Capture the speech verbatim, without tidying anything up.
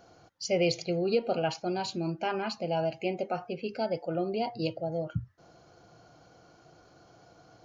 Se distribuye por las zonas montanas de la vertiente pacífica de Colombia y Ecuador.